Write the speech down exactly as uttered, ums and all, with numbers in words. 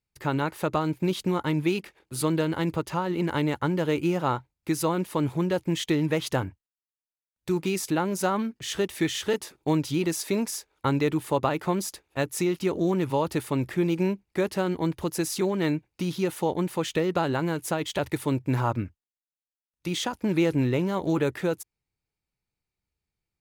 Kanak-Verband nicht nur ein Weg, sondern ein Portal in eine andere Ära, gesäumt von hunderten stillen Wächtern. Du gehst langsam, Schritt für Schritt, und jede Sphinx, an der du vorbeikommst, erzählt dir ohne Worte von Königen, Göttern und Prozessionen, die hier vor unvorstellbar langer Zeit stattgefunden haben. Die Schatten werden länger oder kürzer.